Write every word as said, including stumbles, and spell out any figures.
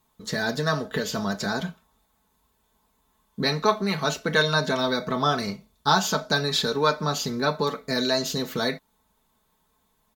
છે આજના મુખ્ય સમાચાર. બેંકોકની હોસ્પિટલના જણાવ્યા પ્રમાણે આ સપ્તાહની શરૂઆતમાં સિંગાપોર એરલાઇન્સની ફ્લાઇટ